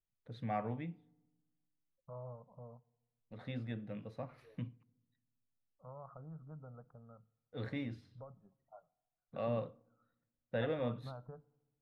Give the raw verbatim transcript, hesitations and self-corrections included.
تسمع روبي؟ اه اه رخيص جدا ده، صح؟ اه حديث جدا لكن رخيص. بادجت يعني رخيص. اه، تقريبا عارف ما حاجه بس. اسمها تيست؟